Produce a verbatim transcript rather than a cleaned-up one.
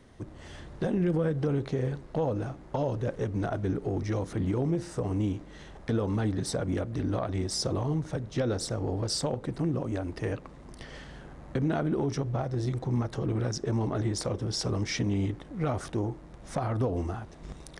در این روایت داره که قال عاد ابن ابی الاوجاع فی اليوم الثانی الى مجلس ابی عبدالله علیه السلام فجلس و ساکت لا ینطق. ابن ابی الاوجاع بعد از این که مطالب از امام علیه السلام شنید رفت و فردا اومد.